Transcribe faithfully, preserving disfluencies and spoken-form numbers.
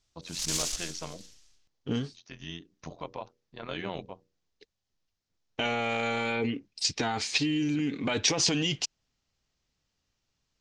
sorti au cinéma très récemment. Hum. Tu t'es dit, pourquoi pas? Il y en a eu un ou pas? Euh, c'était un film. Bah, tu vois, Sonic,